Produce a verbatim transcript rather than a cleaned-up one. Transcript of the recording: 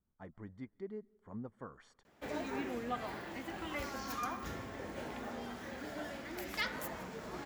I predicted it from the first. 저기 위로 올라가. 에스컬레이터 타자.